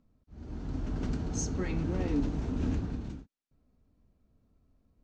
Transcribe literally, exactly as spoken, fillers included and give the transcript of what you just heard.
Spring Grove.